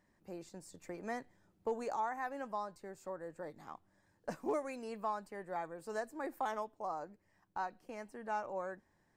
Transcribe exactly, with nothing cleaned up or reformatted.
patients to treatment, but we are having a volunteer shortage right now where we need volunteer drivers. So that's my final plug, uh, cancer dot org.